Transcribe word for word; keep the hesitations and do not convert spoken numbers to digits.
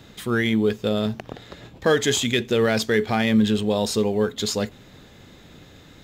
free with uh, purchase. You get the Raspberry Pi image as well, so it'll work just like